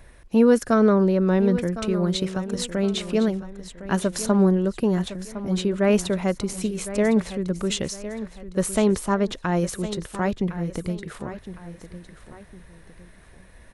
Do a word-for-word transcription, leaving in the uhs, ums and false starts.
He was gone only a moment or two when she felt the strange feeling, as of someone looking at her, and she raised her head to see, staring through the bushes, the same savage eyes which had frightened her the day before.